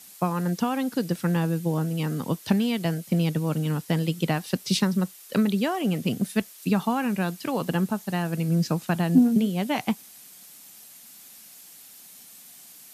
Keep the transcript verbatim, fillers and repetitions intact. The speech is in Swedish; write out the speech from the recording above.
barnen tar en kudde från övervåningen och tar ner den till nedervåningen och att den ligger där. För det känns som att ja, men det gör ingenting. För jag har en röd tråd och den passar även i min soffa där mm. nere.